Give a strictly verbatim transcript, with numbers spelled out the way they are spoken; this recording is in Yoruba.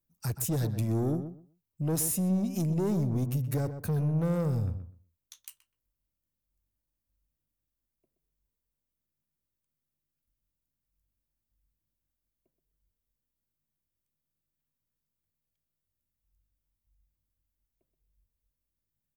àti Àdìó lọ sí ilé ìwé gíga kan náà.